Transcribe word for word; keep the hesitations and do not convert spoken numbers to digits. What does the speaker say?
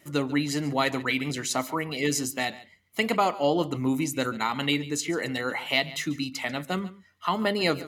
the reason why the ratings are suffering is, is that think about all of the movies that are nominated this year, and there had to be ten of them. How many of